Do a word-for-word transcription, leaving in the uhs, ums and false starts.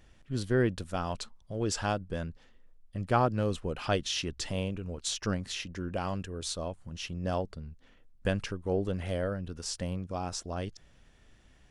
He was very devout, always had been, and God knows what heights she attained and what strength she drew down to herself when she knelt and bent her golden hair into the stained glass light.